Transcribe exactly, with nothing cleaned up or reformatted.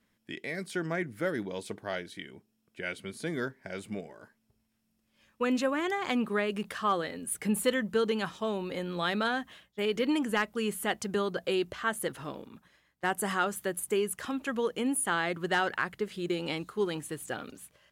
The answer might very well surprise you. Jasmine Singer has more. When Joanna and Greg Collins considered building a home in Lima, they didn't exactly set to build a passive home. That's a house that stays comfortable inside without active heating and cooling systems.